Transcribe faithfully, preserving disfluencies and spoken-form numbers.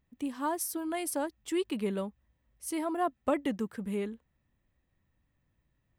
इतिहास सुनयसँ चूकि गेलहुँ से हमरा बड्ड दुख भेल।